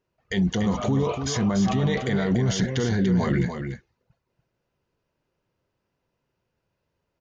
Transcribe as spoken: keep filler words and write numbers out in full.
En tono oscuro se mantiene en algunos sectores del inmueble.